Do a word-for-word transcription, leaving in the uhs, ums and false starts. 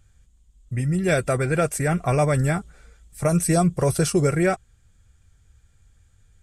Bi mila eta bederatzian, alabaina, Frantzian prozesu berria